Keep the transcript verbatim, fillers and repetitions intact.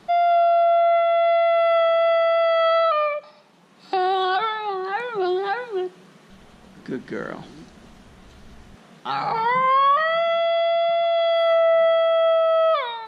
Good girl.